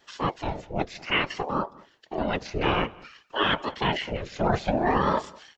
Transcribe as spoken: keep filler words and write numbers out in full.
such as what's taxable and what's not, application of force and rules,